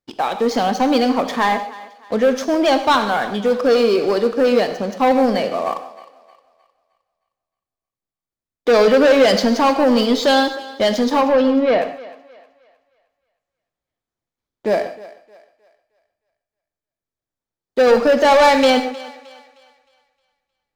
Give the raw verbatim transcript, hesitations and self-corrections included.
的，就行了。小米那个好拆，我这充电放那儿，你就可以，我就可以远程操控那个了。对，我就可以远程操控铃声，远程操控音乐。对，对，我可以在外面。